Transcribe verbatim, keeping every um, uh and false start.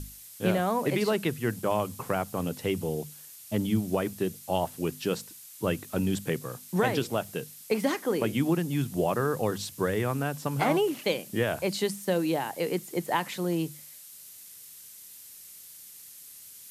Yeah. You know? It'd be like if your dog crapped on a table and you wiped it off with just like a newspaper right. and just left it. Exactly. Like you wouldn't use water or spray on that somehow? Anything. Yeah. It's just so, yeah. It, it's it's actually...